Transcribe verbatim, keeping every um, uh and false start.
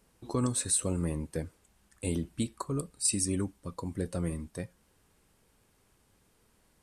Si riproducono sessualmente e il piccolo si sviluppa completamente.